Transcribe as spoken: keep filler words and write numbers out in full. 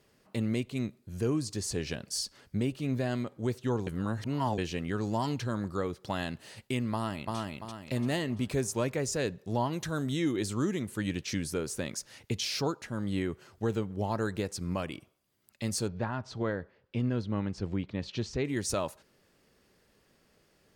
And making those decisions, making them with your vision, your long-term growth plan in mind. And then, because like I said, long-term you is rooting for you to choose those things. It's short-term you where the water gets muddy. And so that's where in those moments of weakness, just say to yourself,